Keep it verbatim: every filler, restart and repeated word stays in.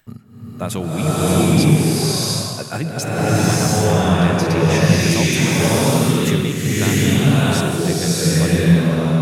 That's all we want. I think that's the problem I have with identity. Because ultimately, if you're making that